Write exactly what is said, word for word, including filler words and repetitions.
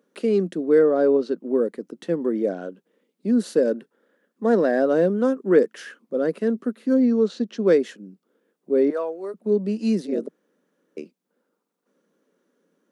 came to where I was at work at the timber yard, you said, 'My lad, I am not rich, but I can procure you a situation where your work will be easier than